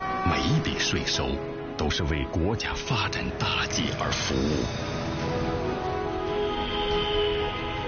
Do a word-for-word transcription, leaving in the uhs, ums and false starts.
每一笔税收都是为国家发展大计而服务。